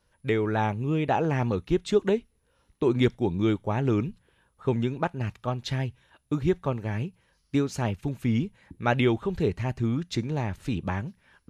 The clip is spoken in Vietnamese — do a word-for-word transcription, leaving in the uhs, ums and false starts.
đều là ngươi đã làm ở kiếp trước đấy. Tội nghiệp của ngươi quá lớn, không những bắt nạt con trai, ức hiếp con gái, tiêu xài phung phí, mà điều không thể tha thứ chính là phỉ báng,